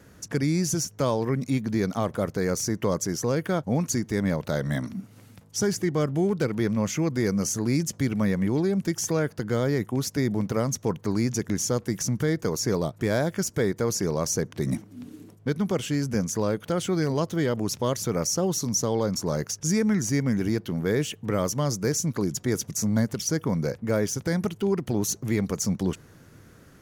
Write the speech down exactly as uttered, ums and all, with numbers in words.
krīzes, tālruņa ikdiena ārkārtējās situācijas laikā un citiem jautājumiem. Saistībā ar būvdarbiem no šodienas līdz pirmajam jūlijam tiks slēgta gājēju kustību un transporta līdzekļu satiksme Peitavas ielā, pie ēkas Peitavas ielā septiņi. Bet nu par šīs dienas laiku. Tā šodien Latvijā būs pārsvarā sauss un saulains laiks. Ziemeļu, ziemeļu rietumu vējš brāzmās desmit līdz piecpadsmit metru sekundē. Gaisa temperatūra plus vienpadsmit plus.